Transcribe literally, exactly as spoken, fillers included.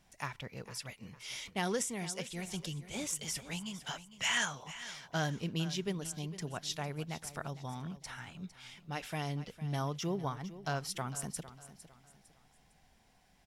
after it was written. Now, listeners, if you're thinking this is ringing a bell, um, it means you've been listening to What Should I Read Next for a long time. My friend Mel Jewel Wan of Strong Sense of